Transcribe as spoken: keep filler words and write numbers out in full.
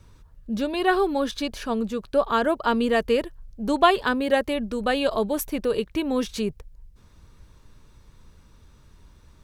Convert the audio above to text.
Jumeirah মসজিদ সংযুক্ত আরব আমিরাতের দুবাই আমিরাতের দুবাইয়ে অবস্থিত একটি মসজিদ।